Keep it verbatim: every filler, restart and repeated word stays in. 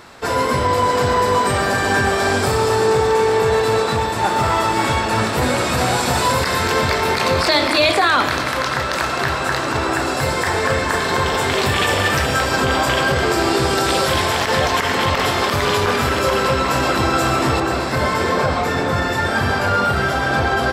沈杰照。